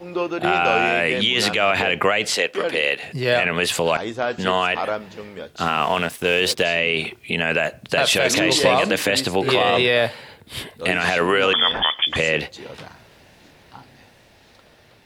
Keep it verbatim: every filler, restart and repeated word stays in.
Uh, years ago, I had a great set prepared, yeah. and it was for like night uh, on a Thursday. You know that that, that showcase thing at the festival club, yeah, yeah. And I had a really prepared.